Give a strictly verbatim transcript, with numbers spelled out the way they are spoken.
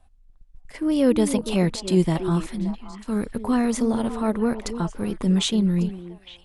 Kuio doesn't care to do that often, for it requires a lot of hard work to operate the machinery.